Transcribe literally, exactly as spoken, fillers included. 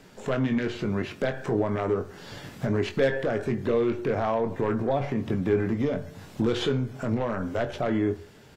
friendliness and respect for one another. And respect, I think, goes to how George Washington did it again. Listen and learn. That's how you